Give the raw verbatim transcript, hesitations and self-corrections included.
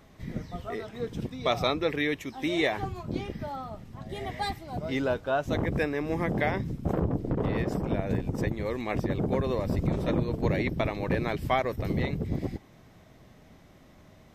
Pasando el río Chutía. Pasando el río Chutía. Aquí me paso. Y la casa que tenemos acá es la del señor Marcial Córdoba, así que un saludo por ahí para Morena Alfaro también.